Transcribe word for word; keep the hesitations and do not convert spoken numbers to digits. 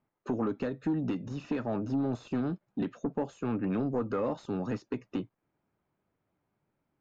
Pour le calcul des différentes dimensions, les proportions du nombre d'or sont respectées.